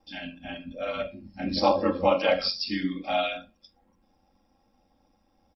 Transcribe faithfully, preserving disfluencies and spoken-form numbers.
and and uh, and software projects to uh,